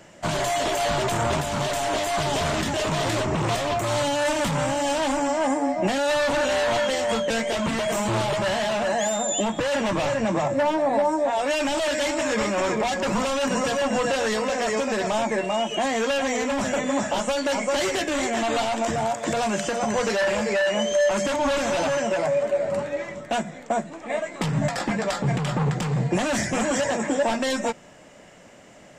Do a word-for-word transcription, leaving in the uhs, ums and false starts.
உன் பேர் என்னப்பா? என்னப்பா அதே நல்ல ஒரு கை தெரியுங்க. ஒரு பாட்டு ஃபுல்லாவே இந்த ஸ்டெப் போட்டு அது எவ்வளவு கஷ்டம் தெரியுமா? தெரியுமா இதெல்லாம் நீங்க அசால்ட்டா கை தட்டுவீங்க. நல்லா நல்லா இதெல்லாம் அந்த ஸ்டெப் போட்டு கேட்க அந்த ஸ்டெப் போடுங்க. பண்டைய